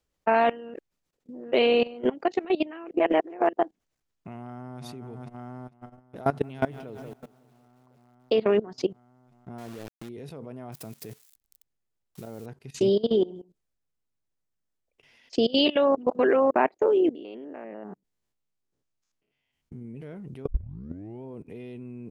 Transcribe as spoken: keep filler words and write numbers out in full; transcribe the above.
Eh, nunca se me ha llenado el día de la verdad. Ah, sí, vos. Ah, tenías iCloud. Eso mismo, sí. Ah, ya, y eso apaña bastante. La verdad es que sí. Sí. Sí, lo, lo gasto y bien, la verdad. Mira, yo en